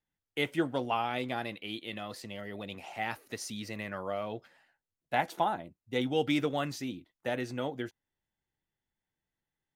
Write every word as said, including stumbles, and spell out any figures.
if you're relying on an eight and oh scenario winning half the season in a row, that's fine. They will be the one seed. That is no, there's